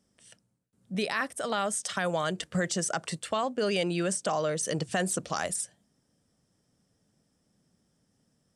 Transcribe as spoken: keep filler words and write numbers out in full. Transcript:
The act allows Taiwan to purchase up to twelve billion U S dollars in defense supplies.